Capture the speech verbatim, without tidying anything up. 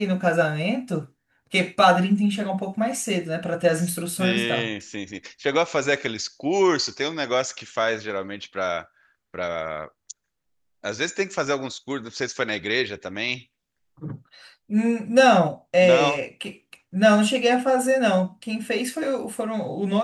no casamento, porque padrinho tem que chegar um pouco mais cedo, né, pra ter as instruções e tal. Sim, sim, sim. Chegou a fazer aqueles cursos, tem um negócio que faz geralmente para para às vezes tem que fazer alguns cursos, não sei se foi na igreja também. Hum, Não, Não? é, que- não, não cheguei a fazer, não. Quem fez foi, o- foram o noivo